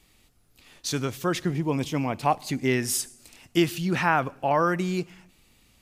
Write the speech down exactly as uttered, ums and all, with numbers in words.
So the first group of people in this room I want to talk to is if you have already